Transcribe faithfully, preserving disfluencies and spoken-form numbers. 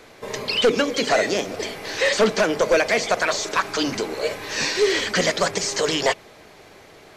E non ti farò niente. Soltanto quella testa te la spacco in due. Quella tua testolina